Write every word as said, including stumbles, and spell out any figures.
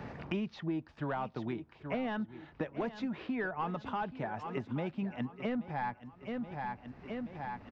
each week throughout the week, and that what you hear on the podcast is making an impact, an impact, an impact